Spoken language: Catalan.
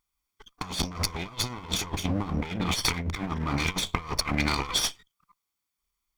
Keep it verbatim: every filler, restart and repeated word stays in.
Els materials en el joc normalment es trenquen en maneres predeterminades.